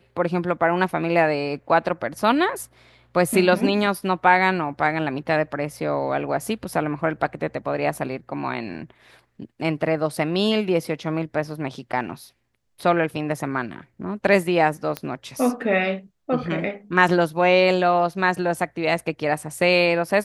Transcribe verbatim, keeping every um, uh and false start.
por ejemplo, para una familia de cuatro personas, pues si los Ujú. niños no pagan o pagan la mitad de precio o algo así, pues a lo mejor el paquete te podría salir como en entre doce mil, dieciocho mil pesos mexicanos, solo el fin de semana, ¿no? Tres días, dos noches. Ok, ok. Ujú. Más los vuelos, más las actividades que quieras hacer, o sea,